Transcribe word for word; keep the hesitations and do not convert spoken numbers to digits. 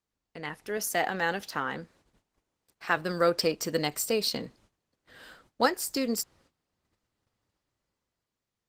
and after a set amount of time, have them rotate to the next station. Once students